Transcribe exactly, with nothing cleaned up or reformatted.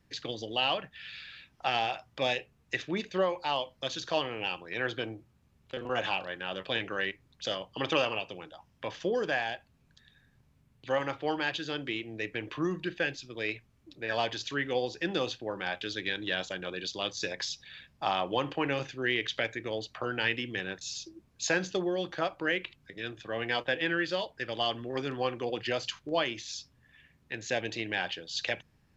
goals allowed. Uh, but if we throw out, let's just call it an anomaly. Inter's been they're red hot right now. They're playing great. So I'm going to throw that one out the window. Before that, Verona, four matches unbeaten. They've been improved defensively. They allowed just three goals in those four matches. Again, yes, I know they just allowed six. Uh, one point oh three expected goals per ninety minutes. Since the World Cup break, again, throwing out that Inter result, they've allowed more than one goal just twice in seventeen matches. Kept